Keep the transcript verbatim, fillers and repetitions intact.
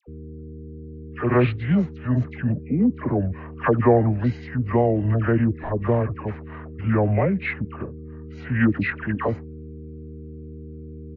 Рождественским утром, когда он восседал на горе подарков для мальчика, с веточкой